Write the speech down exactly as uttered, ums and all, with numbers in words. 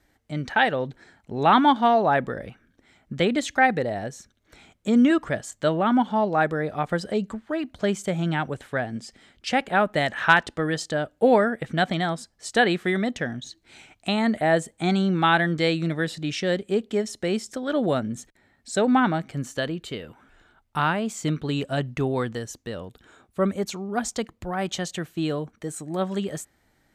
entitled Llama Hall Library. They describe it as, in Newcrest, the Llama Hall Library offers a great place to hang out with friends. Check out that hot barista, or, if nothing else, study for your midterms. And as any modern-day university should, it gives space to little ones, so Mama can study too. I simply adore this build. From its rustic Brychester feel, this lovely